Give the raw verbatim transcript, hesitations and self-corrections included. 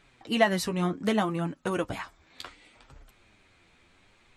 y la desunión de la Unión Europea.